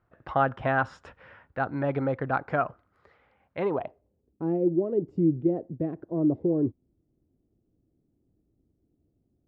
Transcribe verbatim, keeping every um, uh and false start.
podcast dot mega maker dot co. Anyway, I wanted to get back on the horn